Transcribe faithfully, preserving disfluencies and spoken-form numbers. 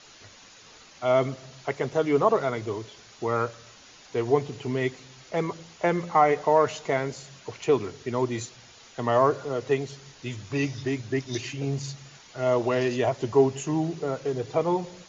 Um, I can tell you another anecdote where they wanted to make M I R scans of children. You know, these M I R uh, things, these big, big, big machines uh, where you have to go through uh, in a tunnel